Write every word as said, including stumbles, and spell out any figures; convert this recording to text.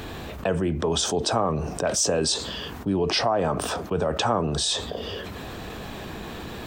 every boastful tongue that says, "We will triumph with our tongues."